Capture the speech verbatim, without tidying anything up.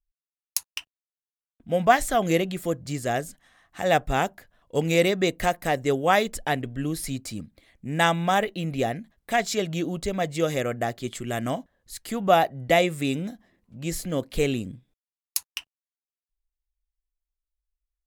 Mombasa ong'ere gi Fort Jesus, Haller Park ong'ere be kaka The White and Blue City, nam mar Indian kaachiel gi ute ma ji ohero dakie chulano, scuba diving gi snorkeling.